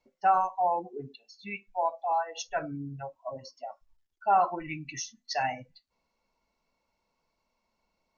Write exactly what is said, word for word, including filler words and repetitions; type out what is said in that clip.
Dachraum und das Südportal stammen noch aus der karolingischen Zeit.